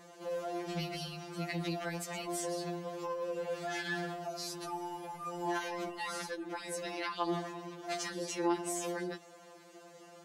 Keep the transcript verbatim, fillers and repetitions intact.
Maybe you can be bridesmaids. I've been known as a bridesmaid at home. I tell you once from